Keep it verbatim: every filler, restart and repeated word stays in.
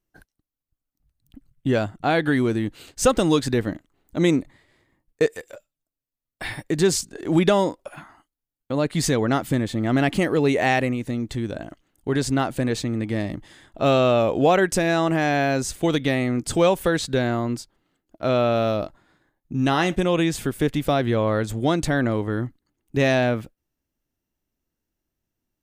Yeah, I agree with you. Something looks different. I mean, it, it just, we don't, like you said, we're not finishing. I mean, I can't really add anything to that. We're just not finishing the game. Uh, Watertown has, for the game, twelve first downs, uh, nine penalties for fifty-five yards, one turnover. They have